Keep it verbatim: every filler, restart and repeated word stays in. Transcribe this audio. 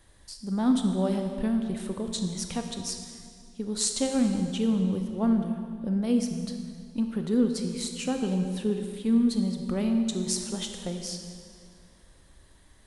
The mountain boy had apparently forgotten his captors. He was staring at June with wonder, amazement, incredulity struggling through the fumes in his brain to his flushed face.